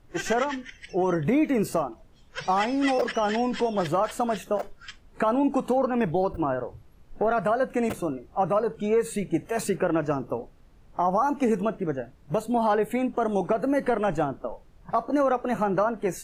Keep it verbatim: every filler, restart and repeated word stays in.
शर्म और ढीठ इंसान आईन और कानून को मजाक समझता हो, कानून को तोड़ने में बहुत माहिर हो और अदालत की नहीं सुननी, अदालत की ऐसी की तैसी करना जानता हो, आवाम की खिदमत की बजाय बस मुखालिफिन पर मुकदमे करना जानता हो, अपने और अपने खानदान के